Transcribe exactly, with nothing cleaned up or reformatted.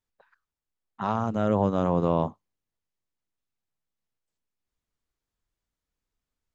ああ、なるほど、なるほど。